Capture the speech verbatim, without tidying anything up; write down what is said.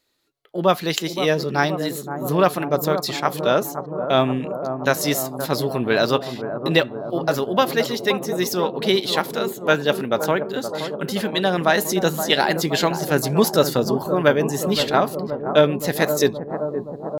Oberflächlich eher so, nein, sie ist so davon überzeugt, sie schafft das, ähm, dass sie's versuchen will. Also, in der o also, oberflächlich denkt sie sich so: „Okay, ich schaffe das“, weil sie davon überzeugt ist. Und tief im Inneren weiß sie, dass es ihre einzige Chance ist, weil sie muss das versuchen, weil wenn sie's nicht schafft, ähm, zerfetzt sie